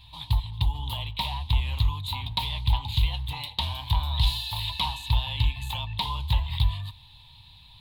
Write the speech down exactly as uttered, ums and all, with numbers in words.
У ларька беру тебе конфеты, ага, о своих заботах.